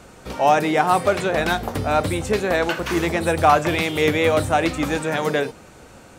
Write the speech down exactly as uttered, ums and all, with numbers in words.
और यहाँ पर जो है ना पीछे जो है वो पतीले के अंदर गाजरें, मेवे और सारी चीज़ें जो हैं वो डल